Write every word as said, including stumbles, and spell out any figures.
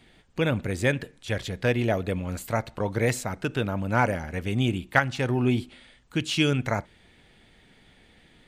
Până în prezent, cercetările au demonstrat progres atât în amânarea revenirii cancerului, cât și în tratarea